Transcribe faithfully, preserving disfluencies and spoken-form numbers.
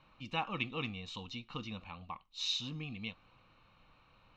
你在二零二零年手机氪金的排行榜十名里面，